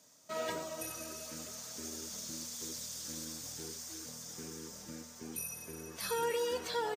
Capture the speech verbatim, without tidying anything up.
थोड़ी थोड़ी